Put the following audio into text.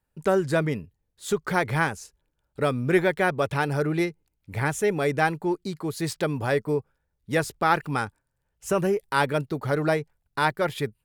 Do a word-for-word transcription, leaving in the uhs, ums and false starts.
समतल जमिन, सुक्खा घाँस र मृगका बथानहरूले घाँसे मैदानको इकोसिस्टम भएको यस पार्कमा सधैँ आगन्तुकहरूलाई आकर्षित